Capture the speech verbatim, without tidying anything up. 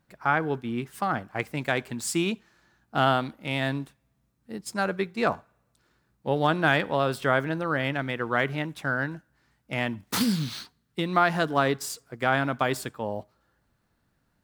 I will be fine. I think I can see, um, and it's not a big deal. Well, one night while I was driving in the rain, I made a right-hand turn, and in my headlights, a guy on a bicycle